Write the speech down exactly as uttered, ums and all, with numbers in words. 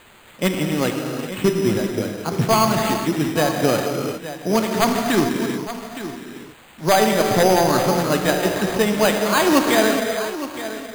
And, and you're like, it couldn't be that good. I promise you, it was that good. But when it comes to, when it comes to writing a poem or something like that, it's the same way. I look at it